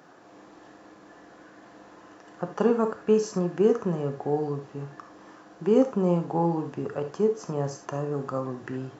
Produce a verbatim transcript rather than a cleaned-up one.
отрывок песни бедные голуби, бедные голуби, отец не оставил голубей.